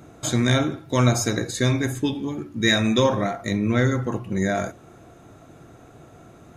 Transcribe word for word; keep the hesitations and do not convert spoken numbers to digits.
Internacional con la selección de fútbol de Andorra en nueve oportunidades.